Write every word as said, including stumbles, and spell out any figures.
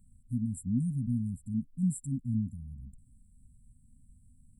It must never be left in instant unguarded.